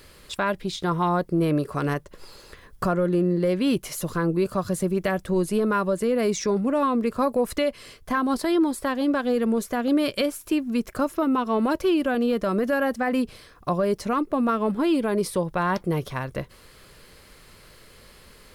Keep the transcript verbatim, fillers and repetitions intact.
کشور پیشنهاد نمی کند. کارولین لویت سخنگوی کاخ سفید در توضیح مواضع رئیس جمهور آمریکا گفته تماس‌های مستقیم و غیر مستقیم استیو ویتکاف با مقامات ایرانی ادامه دارد، ولی آقای ترامپ با مقام‌های ایرانی صحبت نکرده.